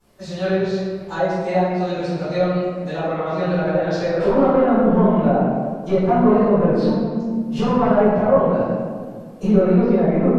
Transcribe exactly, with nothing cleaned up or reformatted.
Señores, a este acto de presentación de la programación de la cadena SER. Con una pena muy honda y estando lejos del sur, yo para esta ronda. Y lo digo sin actitud.